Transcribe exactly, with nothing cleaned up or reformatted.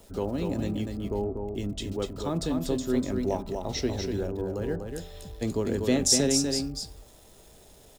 going, and then you can go into web content filtering and blocking. I'll show you how to do that a little later. Then go to advanced settings,